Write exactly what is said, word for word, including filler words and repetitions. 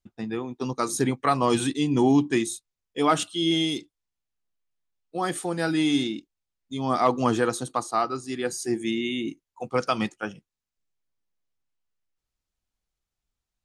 entendeu? Então, no caso, seriam para nós inúteis. Eu acho que um iPhone ali de uma, algumas gerações passadas iria servir completamente para a gente.